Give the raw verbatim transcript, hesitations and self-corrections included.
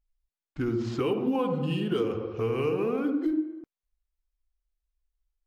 Does someone need a hug?